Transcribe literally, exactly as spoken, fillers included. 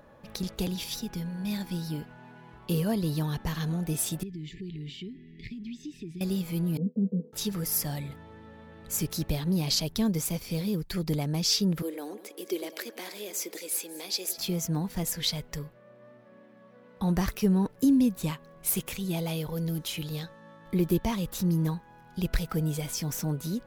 qu'il qualifiait de merveilleux. Éole, ayant apparemment décidé de jouer le jeu, réduisit ses allées et venues intempestives au sol, ce qui permit à chacun de s'affairer autour de la machine volante et de la préparer à se dresser majestueusement face au château. « Embarquement immédiat !» s'écria l'aéronaute Julien. « Le départ est imminent, les préconisations sont dites,